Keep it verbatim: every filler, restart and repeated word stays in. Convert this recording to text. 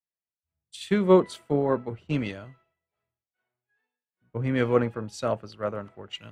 Two votes for Bohemia. Bohemia voting for himself is rather unfortunate.